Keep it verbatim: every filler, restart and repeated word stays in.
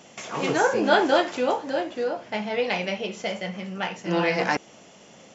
you don't don't don't you don't you like having like the headsets and hand mics and whatever